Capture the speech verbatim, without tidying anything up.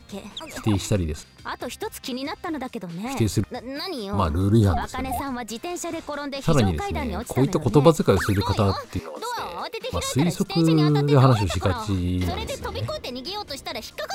否定したりです。あと一つ気になったのだけどね。否定する。な、何よ。まあルール違反ですよね。茜さんは自転車で転んで非常階段に落ちたのよね。さらにですね、こういった言葉遣いをする方っていうのはですね、まあ推測で話をしがちなんですよね。